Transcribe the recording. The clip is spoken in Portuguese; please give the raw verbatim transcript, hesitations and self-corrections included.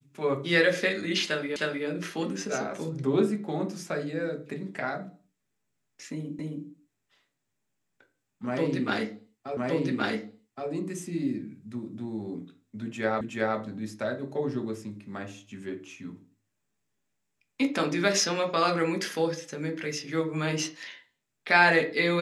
Pô, E era feliz, tá ligado? Tá ligado? Foda-se essa tá, porra. doze contos saía trincado. Sim, sim. Mas, bom demais. Mas, bom demais. Além desse, do, do, do Diablo, Diablo e do Stardew, qual o jogo assim que mais te divertiu? Então, diversão é uma palavra muito forte também pra esse jogo, mas, cara, eu